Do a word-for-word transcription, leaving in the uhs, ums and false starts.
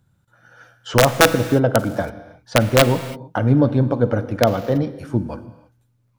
Suazo creció en la capital, Santiago, al mismo tiempo que practicaba tenis y fútbol.